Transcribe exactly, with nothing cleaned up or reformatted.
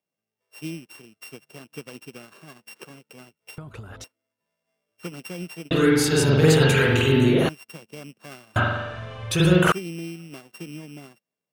Few seats have captivated our hearts quite like chocolate. From a dainty roots as a bitter drink in the Aztec Empire to the creamy melt in your mouth.